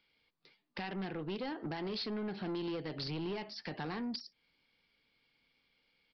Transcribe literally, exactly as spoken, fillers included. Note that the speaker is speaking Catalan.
Carme Rovira va néixer en una família d'exiliats catalans